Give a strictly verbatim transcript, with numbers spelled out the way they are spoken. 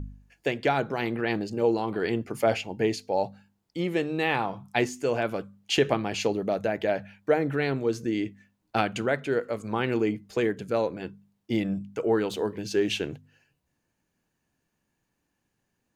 Thank God Brian Graham is no longer in professional baseball. Even now, I still have a chip on my shoulder about that guy. Brian Graham was the uh, director of minor league player development in the Orioles organization.